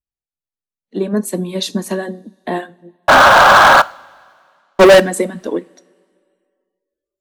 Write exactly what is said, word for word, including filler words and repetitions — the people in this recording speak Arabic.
ليه ما نسميهاش مثلا علامة زي ما انت قلت؟